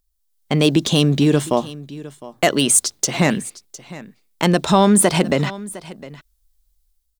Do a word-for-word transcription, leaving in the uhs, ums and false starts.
and they became beautiful, at least to him. And the poems that had been